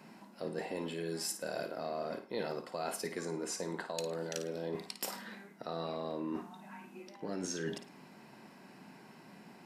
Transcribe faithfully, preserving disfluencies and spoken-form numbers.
of the hinges, that uh, you know, the plastic isn't the same color and everything. Um, lenses are